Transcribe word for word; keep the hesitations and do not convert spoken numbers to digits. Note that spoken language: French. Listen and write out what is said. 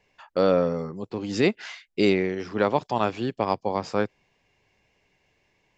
euh, motorisé. Et je voulais avoir ton avis par rapport à ça.